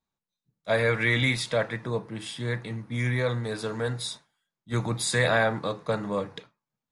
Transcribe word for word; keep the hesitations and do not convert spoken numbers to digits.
I have really started to appreciate imperial measurements. You could say I am a convert.